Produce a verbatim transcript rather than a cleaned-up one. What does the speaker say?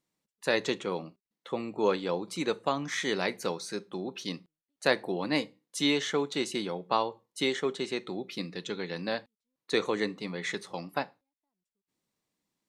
在这种通过邮寄的方式来走私毒品，在国内接收这些邮包、接收这些毒品的这个人呢，最后认定为是从犯。